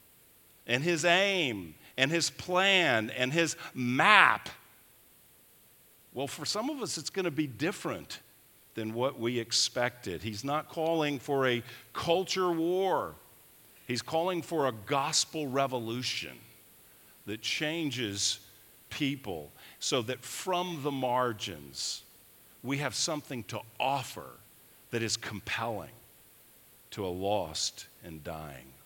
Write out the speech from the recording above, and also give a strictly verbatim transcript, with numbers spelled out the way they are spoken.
and his aim and his plan and his map. Well, for some of us, it's going to be different than what we expected. He's not calling for a culture war. He's calling for a gospel revolution that changes people so that from the margins, we have something to offer that is compelling to a lost and dying